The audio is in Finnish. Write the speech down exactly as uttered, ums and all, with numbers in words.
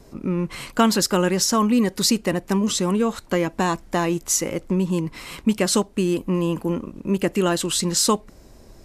Kansallisgalleriassa on linjattu siten, että museon johtaja päättää itse, että mihin, mikä sopii, niin kuin, mikä tilaisuus sinne sopii.